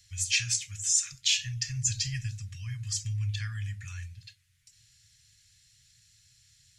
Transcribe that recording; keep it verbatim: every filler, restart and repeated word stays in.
was just with such intensity that the boy was momentarily blinded.